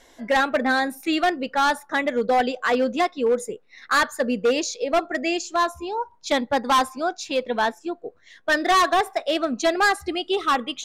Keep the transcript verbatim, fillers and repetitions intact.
ग्राम प्रधान सीवन विकास खंड रुदौली अयोध्या की ओर से आप सभी देश एवं प्रदेशवासियों, जनपद वासियों, क्षेत्र वासियों को पंद्रह अगस्त एवं जन्माष्टमी की हार्दिक